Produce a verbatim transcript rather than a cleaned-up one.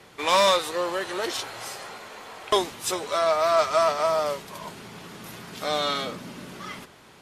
laws or regulations. So, so uh, uh, uh, uh, uh